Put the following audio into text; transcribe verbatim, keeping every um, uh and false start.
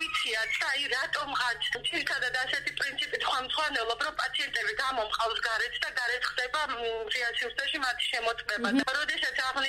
იცია საი რატომ ხართ ძირითადად ასეთი პრინციპით ხმამცვალობ რომ პაციენტები გამომყავს გარეთ და გარეთ ხდება რეანიმაციაში მათი შემოწმება და როდესაც